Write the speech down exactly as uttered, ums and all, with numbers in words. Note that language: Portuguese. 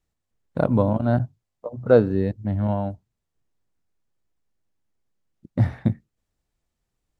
Tá bom, né? Foi um prazer, meu irmão.